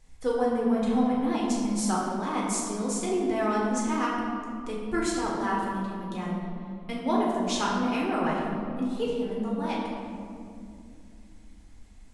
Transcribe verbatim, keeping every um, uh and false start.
So when they went home at night and saw the lad still sitting there on his hack, they burst out laughing at him again, and one of them shot an arrow at him and hit him in the leg.